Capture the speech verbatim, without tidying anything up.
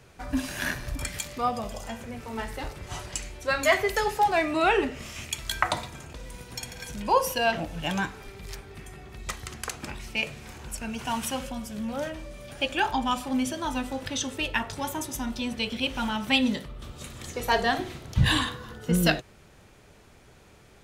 Bon, bon, bon, assez d'informations. Tu vas me verser ça au fond d'un moule. C'est beau ça. Oh, vraiment. Parfait. Tu vas m'étendre ça au fond du moule. Fait que là, on va enfourner ça dans un four préchauffé à trois cent soixante-quinze degrés pendant vingt minutes. Ce que ça donne, c'est mmh. ça.